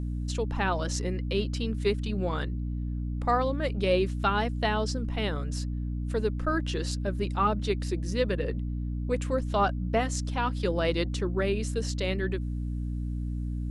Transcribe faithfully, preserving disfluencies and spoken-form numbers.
Crystal Palace in eighteen fifty-one, Parliament gave five thousand pounds for the purchase of the objects exhibited, which were thought best calculated to raise the standard of